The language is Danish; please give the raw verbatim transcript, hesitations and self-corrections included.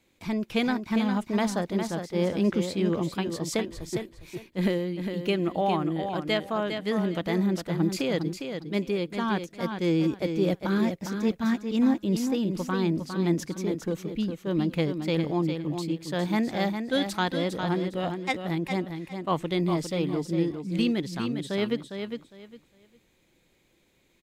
Han kender, han, han har haft masser af den slags, inklusive omkring sig selv, øh, igennem årene, og derfor ved han, hvordan han skal håndtere det. Men det er klart, at det, at det er bare, altså det er bare endnu en sten på vejen, som man skal til at køre forbi, før man kan tale ordentlig politik. Så han er dødtræt af det, og han gør alt, hvad han kan for at få den her sag lukket ned lige med det samme. Så jeg vil